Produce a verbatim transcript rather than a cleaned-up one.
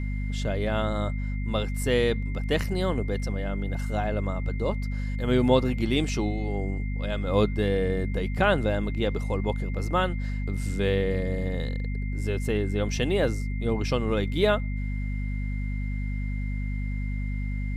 שהיה מרצה בטכניון, הוא בעצם היה מן אחראי על המעבדות. הם היו מאוד רגילים שהוא היה מאוד דייקן והיה מגיע בכל בוקר בזמן, וזה יוצא, זה יום שני, אז יום ראשון הוא לא הגיע.